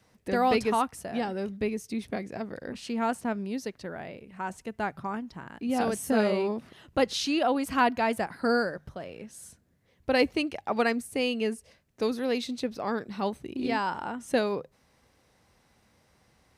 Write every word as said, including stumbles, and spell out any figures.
the they're biggest, all toxic. Yeah, the biggest douchebags ever. She has to have music to write, has to get that content. Yeah, so it's so like, but she always had guys at her place. But I think what I'm saying is those relationships aren't healthy. Yeah. So